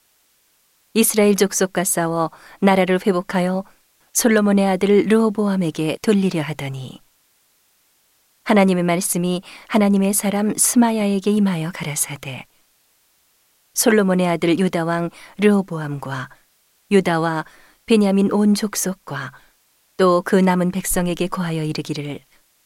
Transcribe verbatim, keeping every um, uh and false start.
이스라엘 족속과 싸워 나라를 회복하여 솔로몬의 아들 르호보암에게 돌리려 하더니 하나님의 말씀이 하나님의 사람 스마야에게 임하여 가라사대 솔로몬의 아들 유다왕 르호보암과 유다와 베냐민 온 족속과 또 그 남은 백성에게 고하여 이르기를